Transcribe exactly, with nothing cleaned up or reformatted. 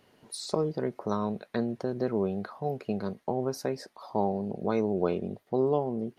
A solitary clown enters the ring honking an oversized horn while waiting for Lonnie.